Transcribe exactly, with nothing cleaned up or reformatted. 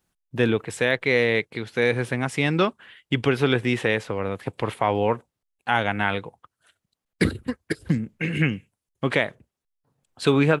de lo que sea que, que ustedes estén haciendo y por eso les dice eso, ¿verdad? Que por favor hagan algo. Okay, so we have